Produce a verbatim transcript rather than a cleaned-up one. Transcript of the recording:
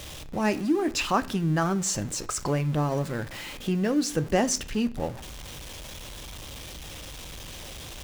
"Why, you are talking nonsense," exclaimed Oliver. "He knows the best people."